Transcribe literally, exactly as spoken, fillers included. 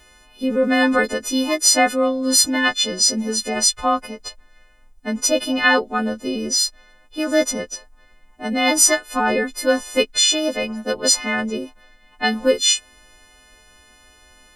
He remembered that he had several loose matches in his vest pocket, and taking out one of these, he lit it, and then set fire to a thick shaving that was handy, and which